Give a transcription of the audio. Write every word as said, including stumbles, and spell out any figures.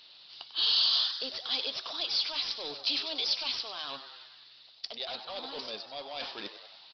It's I, it's quite stressful. Do you find it stressful, Al? And, yeah, and part of the problem is my wife really